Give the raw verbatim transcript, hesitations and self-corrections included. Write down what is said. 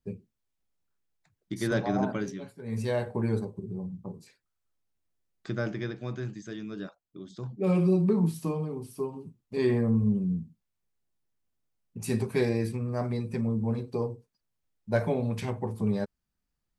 Sí. ¿Y qué tal? ¿Qué tal te Suena una pareció? experiencia curiosa, pues, me parece. ¿Qué tal? ¿Te, qué- cómo te sentiste yendo allá? ¿Te gustó? La verdad me gustó, me gustó. Eh, siento que es un ambiente muy bonito, da como muchas oportunidades.